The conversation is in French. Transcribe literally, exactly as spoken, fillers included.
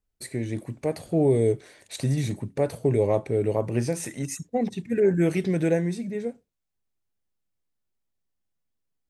Parce que j'écoute pas trop, euh, je t'ai dit, j'écoute pas trop le rap, euh, le rap brésilien. C'est c'est quoi un petit peu le, le rythme de la musique déjà?